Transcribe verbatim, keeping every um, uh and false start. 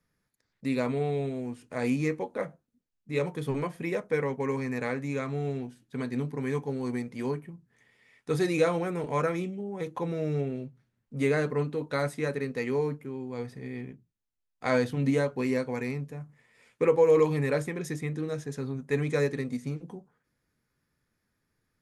Digamos, hay épocas, digamos que son más frías, pero por lo general, digamos, se mantiene un promedio como de veintiocho. Entonces, digamos, bueno, ahora mismo es como llega de pronto casi a treinta y ocho, a veces, a veces un día puede llegar a cuarenta, pero por lo general siempre se siente una sensación térmica de treinta y cinco.